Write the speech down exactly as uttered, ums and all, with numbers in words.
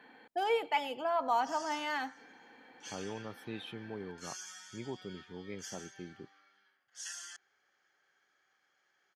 เฮ้ยแต่งอีกรอบเหรอทำไมอ่ะ多様な青春模様が見事に表現されている